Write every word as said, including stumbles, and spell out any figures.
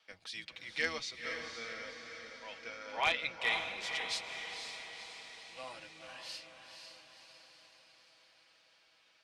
Because you, you gave us a bit of the... Bro, the Brighton game was just... Lord of mercy.